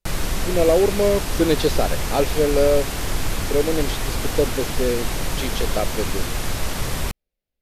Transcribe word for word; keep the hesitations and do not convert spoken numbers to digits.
până la urmă sunt necesare. Altfel rămânem și discutăm peste cinci etape de